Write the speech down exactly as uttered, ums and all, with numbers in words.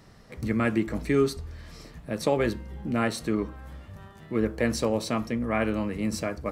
You might be confused. It's always nice to, with a pencil or something, write it on the inside what